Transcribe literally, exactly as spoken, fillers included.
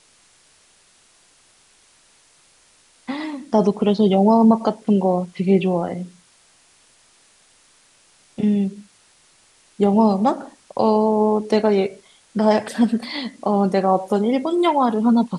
나도 그래서 영화 음악 같은 거 되게 좋아해. 음, 영화 음악? 어, 내가 예, 나 약간, 어, 내가 어떤 일본 영화를 하나